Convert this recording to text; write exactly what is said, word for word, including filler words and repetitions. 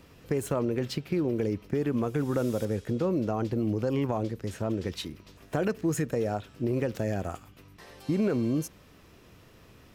பேசலாம் நிகழ்ச்சிக்கு உங்களை பெரு மகிழ்வுடன் வரவேற்கின்றோம். இந்த ஆண்டின் முதல் வாங்க பேசலாம் நிகழ்ச்சி. தடுப்பூசி தயார், நீங்கள் தயாரா? இன்னும்